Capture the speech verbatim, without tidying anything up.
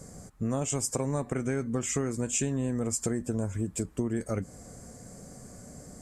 Наша страна придает большое значение миростроительной архитектуре организации.